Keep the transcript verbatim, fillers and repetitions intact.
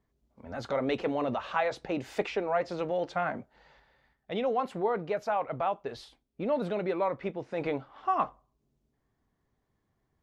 I mean, that's got to make him one of the highest paid fiction writers of all time. And you know, once word gets out about this, you know there's going to be a lot of people thinking, huh,